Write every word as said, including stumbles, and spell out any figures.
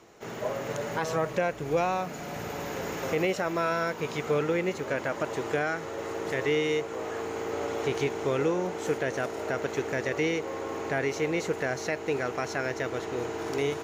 as roda dua ini sama gigi bolu ini juga dapat juga. Jadi gigi bolu sudah dapat juga. Jadi dari sini sudah set, tinggal pasang aja bosku. Ini